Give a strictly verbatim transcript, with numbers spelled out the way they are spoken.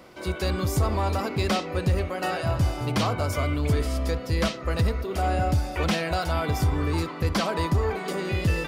जी तेनू समा ला के रब ने बनाया निकादा सानू इश्क च अपने तू लाया ओ नैना नाल सूली उत्ते चाड़े गोरीए